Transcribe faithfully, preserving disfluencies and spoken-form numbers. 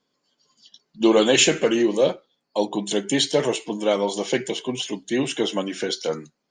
Durant eixe període, el contractista respondrà dels defectes constructius que es manifesten.